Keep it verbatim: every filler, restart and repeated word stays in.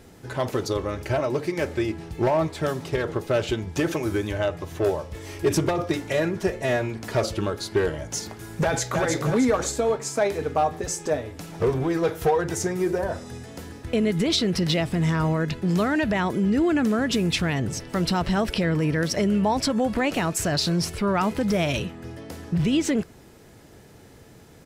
comfort zone and kind of looking at the long-term care profession differently than you have before. It's about the end-to-end customer experience. That's great. That's, we are so excited about this day. We look forward to seeing you there. In addition to Jeff and Howard, learn about new and emerging trends from top healthcare leaders in multiple breakout sessions throughout the day. These include